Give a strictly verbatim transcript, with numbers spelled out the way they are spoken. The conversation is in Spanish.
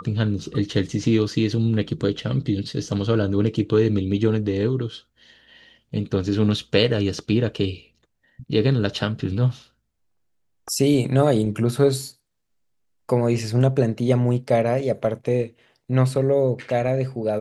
Tottenham, el Chelsea sí o sí es un equipo de Champions. Estamos hablando de un equipo de mil millones de euros. Entonces uno espera y aspira a que lleguen a la Champions, ¿no? Sí, no, e incluso es, como dices, una plantilla muy cara y aparte no solo cara de jugadores,